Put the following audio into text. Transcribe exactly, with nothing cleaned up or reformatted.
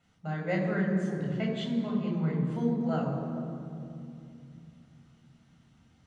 My reverence and affection for him were in full glow.